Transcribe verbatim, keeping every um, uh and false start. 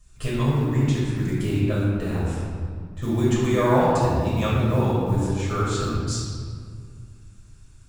can only reach it through the gate of death, to which we are all tending young and old with sure certitude.